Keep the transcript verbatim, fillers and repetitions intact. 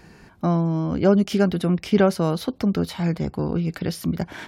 어, 연휴 기간도 좀 길어서 소통도 잘 되고 이게 그랬습니다.